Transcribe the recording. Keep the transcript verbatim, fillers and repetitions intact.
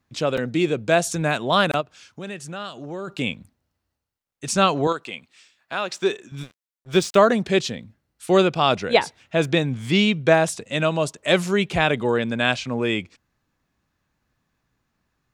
each other and be the best in that lineup when it's not working. It's not working. Alex, the the starting pitching for the Padres yeah. has been the best in almost every category in the National League